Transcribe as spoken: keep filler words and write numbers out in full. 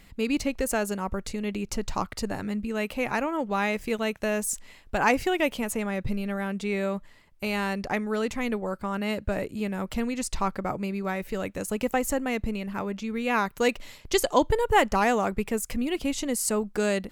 maybe take this as an opportunity to talk to them and be like, hey, I don't know why I feel like this, but I feel like I can't say my opinion around you. And I'm really trying to work on it, but, you know, can we just talk about maybe why I feel like this? Like, if I said my opinion, how would you react? Like, just open up that dialogue, because communication is so good